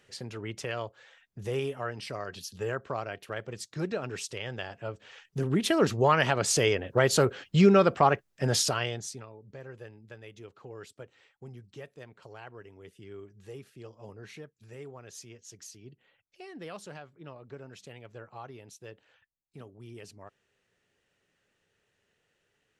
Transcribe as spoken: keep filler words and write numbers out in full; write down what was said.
into retail. They are in charge. It's their product, right? But it's good to understand that of the retailers want to have a say in it, right? So you know the product and the science, you know, better than than they do, of course. But when you get them collaborating with you, they feel ownership. They want to see it succeed, and they also have, you know, a good understanding of their audience that, you know, we as marketers